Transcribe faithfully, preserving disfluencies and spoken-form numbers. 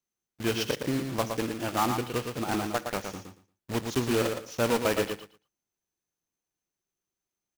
Wir stecken, was den Iran betrifft, in einer Sackgasse, wozu wir selber beigetragen haben.